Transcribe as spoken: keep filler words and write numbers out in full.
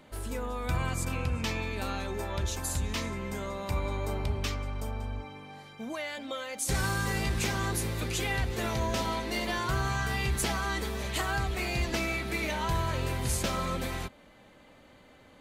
If you're asking me, I want you to know, when my time comes, forget the wrong that I've done. Help me leave behind some